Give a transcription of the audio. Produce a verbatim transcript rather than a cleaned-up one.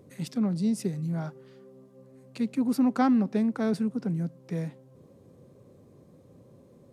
人の人生には結局その観の展開をすることによって